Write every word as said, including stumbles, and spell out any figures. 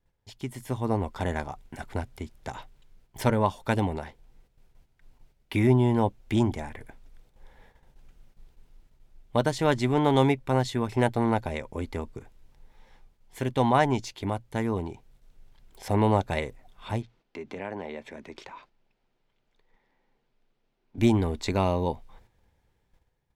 引きつつほどの彼らが亡くなっていった。それは他でもない。牛乳の瓶である。私は自分の飲みっぱなしを日向の中へ置いておく。すると毎日決まったように、その中へ入って出られないやつができた。瓶の内側を